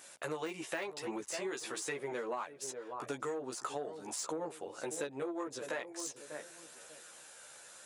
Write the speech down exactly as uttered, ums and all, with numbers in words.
And the lady thanked him with tears for saving their lives, but the girl was cold and scornful and said no words of thanks.